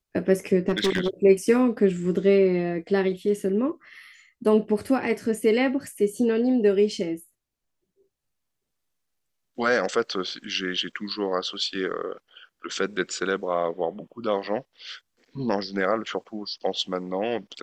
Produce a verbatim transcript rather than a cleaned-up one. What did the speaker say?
euh, parce que tu as fait une réflexion que je voudrais euh, clarifier seulement. Donc, pour toi, être célèbre, c'est synonyme de richesse. Ouais, en fait, euh, c'est- j'ai j'ai toujours associé euh, le fait d'être célèbre à avoir beaucoup d'argent. En général, surtout, je pense maintenant, peut-être